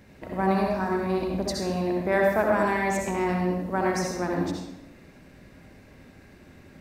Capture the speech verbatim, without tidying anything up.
running economy between barefoot runners and runners who run in